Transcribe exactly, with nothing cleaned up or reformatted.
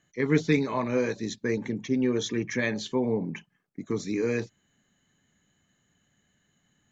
Everything on earth is being continuously transformed because the earth